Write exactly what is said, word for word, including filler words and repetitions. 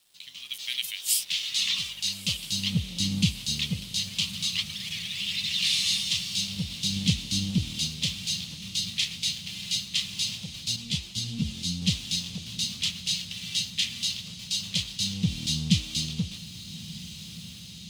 Cumulative benefits.